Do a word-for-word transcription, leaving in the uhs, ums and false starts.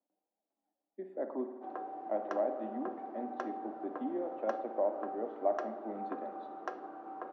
If I could, I'd write the huge encyclopedia just about the worst luck and coincidence.